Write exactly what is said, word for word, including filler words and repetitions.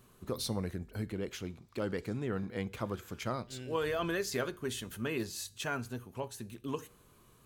we've got someone who can who could actually go back in there and, and cover for Chance. Mm. Well, yeah, I mean, that's the other question for me is Chance Nickel Clocks to get, look